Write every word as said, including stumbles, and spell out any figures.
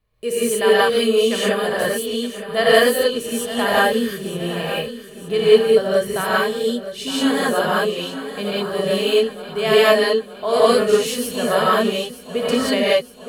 اس علاقے میں شمع پرستی دراصل اس کی تاریخ ہی میں ہے۔ گلگت بلتستان کی شینا زبان میں انہیں گلیل، دیانل اور بلوچستان زبان میں بٹل شہد